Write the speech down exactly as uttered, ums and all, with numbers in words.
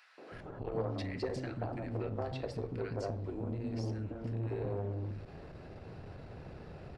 ceea ce înseamnă că ne aflăm în această operațiune sunt